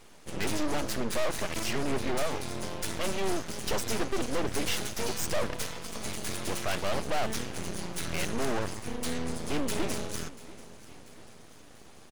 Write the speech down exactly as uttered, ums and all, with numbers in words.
Maybe you want to embark on a journey of your own, and you just need a bit of motivation to get started. You'll find all of that and more in these